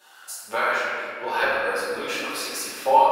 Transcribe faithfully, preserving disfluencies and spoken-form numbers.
version will have a resolution of sixty-four